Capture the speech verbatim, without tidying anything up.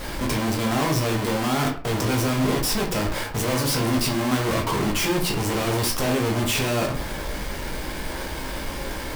To nás naozaj doma odrezali od sveta. Zrazu sa deti nemajú ako učiť, zrazu starí rodičia